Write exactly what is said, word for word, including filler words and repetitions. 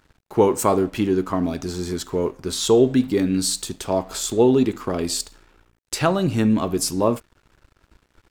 quote Father Peter the Carmelite. This is his quote. The soul begins to talk slowly to Christ, telling him of its love.